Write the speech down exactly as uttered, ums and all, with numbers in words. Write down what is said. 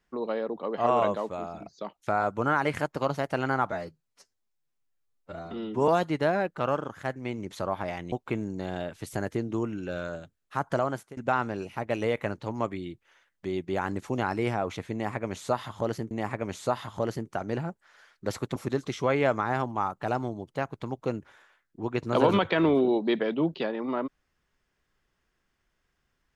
يغيروك او يحاولوا اه ف يرجعوك روتين، صح. فبناء عليه خدت قرار ساعتها ان انا ابعد. امم. فبعدي ده قرار خد مني بصراحة، يعني ممكن آه، في السنتين دول آه، حتى لو انا ستيل بعمل الحاجة اللي هي كانت هما بي بي بيعنفوني عليها او شايفين ان هي حاجة مش صح خالص، انت ان هي حاجة مش صح خالص انت تعملها. بس كنت فضلت شوية معاهم مع كلامهم وبتاع، كنت ممكن وجهة طب نظري هم كانوا بيبعدوك يعني، هم